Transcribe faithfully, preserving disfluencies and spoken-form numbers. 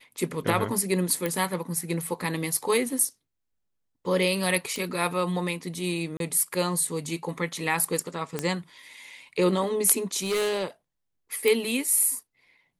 Tipo, eu tava Aham. conseguindo me esforçar, tava conseguindo focar nas minhas coisas. Porém, a hora que chegava o momento de meu descanso, ou de compartilhar as coisas que eu tava fazendo, eu não me sentia feliz